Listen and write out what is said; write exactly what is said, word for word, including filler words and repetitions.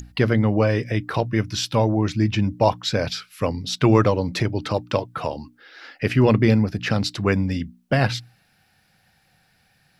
giving away a copy of the Star Wars Legion box set from store dot on tabletop dot com. If you want to be in with a chance to win the best